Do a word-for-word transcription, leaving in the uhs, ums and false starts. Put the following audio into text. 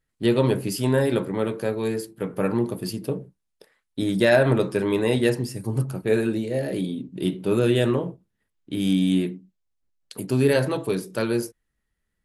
Llego a mi oficina y lo primero que hago es prepararme un cafecito y ya me lo terminé, ya es mi segundo café del día y, y todavía no. Y, y tú dirás, no, pues tal vez